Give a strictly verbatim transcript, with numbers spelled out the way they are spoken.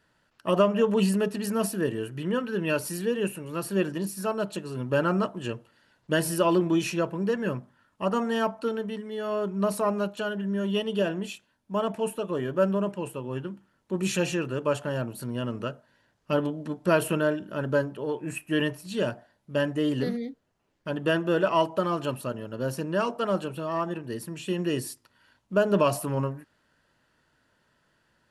Adam diyor bu hizmeti biz nasıl veriyoruz? Bilmiyorum dedim ya, siz veriyorsunuz. Nasıl verildiğini siz anlatacaksınız. Ben anlatmayacağım. Ben size alın bu işi yapın demiyorum. Adam ne yaptığını bilmiyor. Nasıl anlatacağını bilmiyor. Yeni gelmiş. Bana posta koyuyor. Ben de ona posta koydum. Bu bir şaşırdı başkan yardımcısının yanında. Hani bu, bu personel, hani ben o üst yönetici ya, ben Hı değilim. hı. Hani ben böyle alttan alacağım sanıyor ona. Ben seni ne alttan alacağım? Sen amirim değilsin, bir şeyim değilsin. Ben de bastım onu.